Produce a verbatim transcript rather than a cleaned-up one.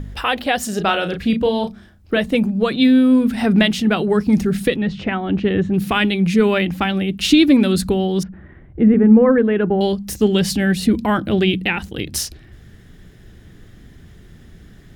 Podcast is about other people, but I think what you have mentioned about working through fitness challenges and finding joy and finally achieving those goals is even more relatable to the listeners who aren't elite athletes.